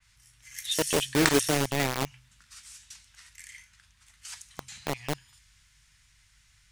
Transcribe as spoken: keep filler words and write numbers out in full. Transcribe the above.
Set this good with her down.